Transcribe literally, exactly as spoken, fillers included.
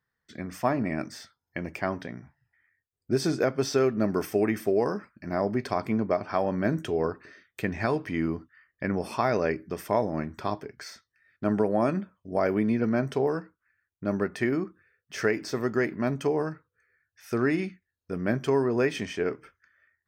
in finance and accounting. This is episode number forty-four, and I will be talking about how a mentor can help you and will highlight the following topics. Number one, why we need a mentor. Number two, traits of a great mentor. Three, the mentor relationship.